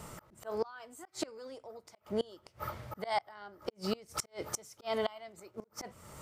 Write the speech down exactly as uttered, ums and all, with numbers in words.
the line. This is actually a really old technique that um, is used to, to scan an item. It looks at